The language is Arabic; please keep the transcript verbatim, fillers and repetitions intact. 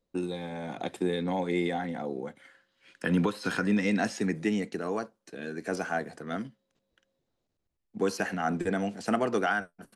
اكل نوعه ايه يعني، او يعني بص خلينا ايه نقسم الدنيا كده اهوت آه، لكذا حاجه. تمام. بص احنا عندنا ممكن، بس انا برضو جعان